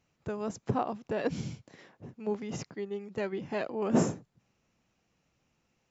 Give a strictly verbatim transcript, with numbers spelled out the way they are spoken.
the worst part of that movie screening that we had was